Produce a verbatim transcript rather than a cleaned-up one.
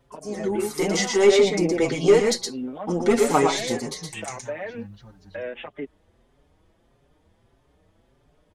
Die Luft entsprechend temperiert und befeuchtet.